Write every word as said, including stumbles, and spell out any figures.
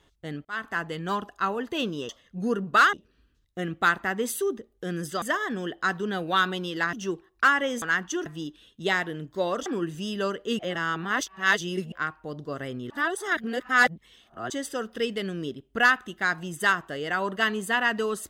în partea de nord a Olteniei, Gurbani, în partea de sud, în Zozanul, adună oamenii la Giu, are zona Giurvi, iar în Gorjanul viilor era Mașhagir a Podgorenilor. Acestor trei denumiri, practica vizată era organizarea de o